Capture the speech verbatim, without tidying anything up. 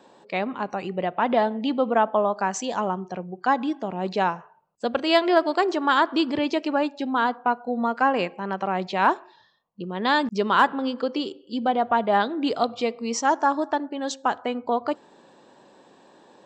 camp atau ibadah padang di beberapa lokasi alam terbuka di Toraja. Seperti yang dilakukan jemaat di Gereja Kibait Jemaat Paku Makale, Tanah Toraja, di mana jemaat mengikuti ibadah padang di objek wisata Hutan Pinus Pak Tengko,